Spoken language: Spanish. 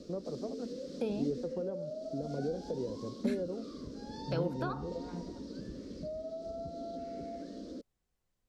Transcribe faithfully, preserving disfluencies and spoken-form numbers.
una persona. Sí. Y esa fue la, la mayor experiencia. Pero... ¿Te gustó?